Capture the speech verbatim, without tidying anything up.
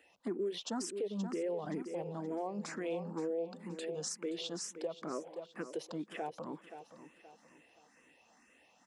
It was just getting daylight when the long train rolled into the spacious depot at the state capitol.